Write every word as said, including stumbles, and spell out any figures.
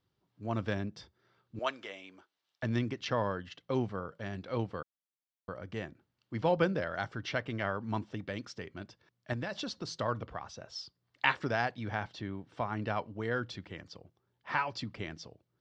one event, one game, and then get charged over and over again. We've all been there after checking our monthly bank statement, and that's just the start of the process. After that, you have to find out where to cancel, how to cancel,